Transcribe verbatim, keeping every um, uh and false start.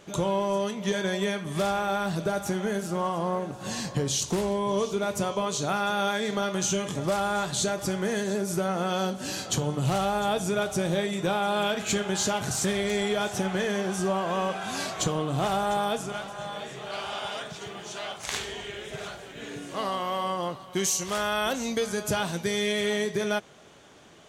کنگره وحدت میزان عشق قدرت باش ایمم شخ وحشت میزن چون حضرت حیدر که می شخصیت میزان چون حضرت دشمن بز تهدید